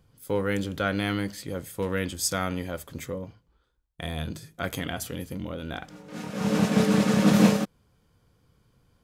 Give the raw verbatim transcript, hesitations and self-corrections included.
full range of dynamics, you have full range of sound, you have control. And I can't ask for anything more than that.